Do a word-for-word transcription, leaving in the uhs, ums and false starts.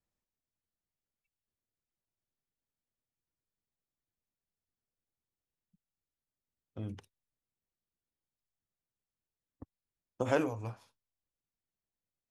مم. طب حلو والله.